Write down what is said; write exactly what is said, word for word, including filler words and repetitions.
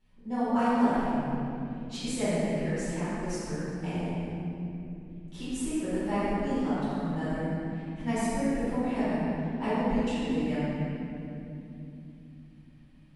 No, I love you, she said in a fierce half-whisper, adding, keep secret the fact that we loved one another, and I swear before heaven I will be true to him.